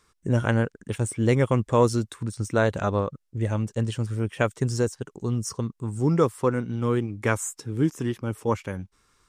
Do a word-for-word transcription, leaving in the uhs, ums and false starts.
Nach einer etwas längeren Pause tut es uns leid, aber wir haben es endlich schon geschafft, hinzusetzen mit unserem wundervollen neuen Gast. Willst du dich mal vorstellen?